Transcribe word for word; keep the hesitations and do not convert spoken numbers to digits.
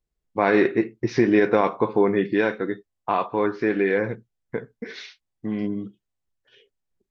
भाई इ- इसीलिए तो आपको फोन ही किया, क्योंकि आप हो इसीलिए। हम्म।